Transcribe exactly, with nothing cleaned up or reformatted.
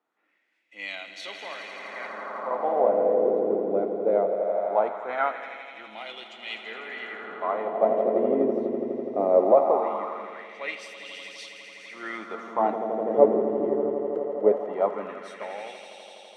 And so far, trouble, and I just have left that like that. Your mileage may vary. Buy a bunch of these. Uh, luckily, you can replace these through the front cover here with the oven installed.